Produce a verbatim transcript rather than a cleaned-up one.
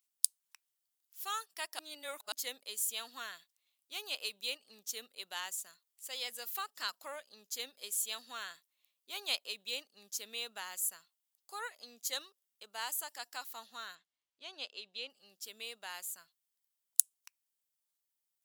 Fa kaka nyina nkyɛm esia ho a, yɛnya ebien nkyɛm ebaasa. Sɛ yɛdze fa ka kor nkyɛm esia ho a, yɛnya ebien nkyɛm ebaasa. Kor nkyɛm ebaasa kaka fa ho a, yɛnya ebien nkyɛm ebaasa.